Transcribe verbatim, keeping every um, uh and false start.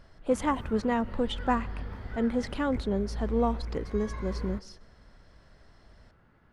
His hat was now pushed back, and his countenance had lost its listlessness.